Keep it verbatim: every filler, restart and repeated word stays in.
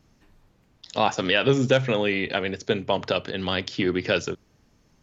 Awesome. Yeah, this is definitely, I mean, it's been bumped up in my queue because of